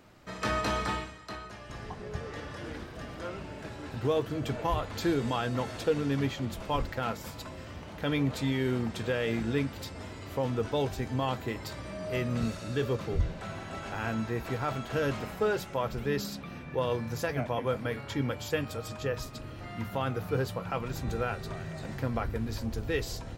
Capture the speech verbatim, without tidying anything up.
Welcome to part two of my Nocturnal Emissions podcast, coming to you today linked from the Baltic Market in Liverpool. And if you haven't heard the first part of this, well, the second part won't make too much sense. I suggest you find the first part, have a listen to that, and come back and listen to this.